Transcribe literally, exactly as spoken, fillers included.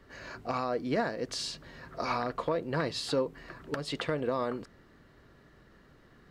Uh, yeah, it's uh, quite nice. So once you turn it on,